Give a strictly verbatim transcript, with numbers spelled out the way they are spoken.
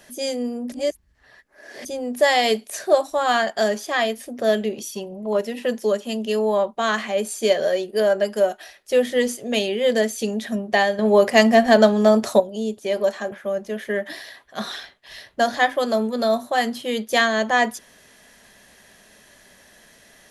近近近在策划呃下一次的旅行，我就是昨天给我爸还写了一个那个就是每日的行程单，我看看他能不能同意。结果他说就是啊，那他说能不能换去加拿大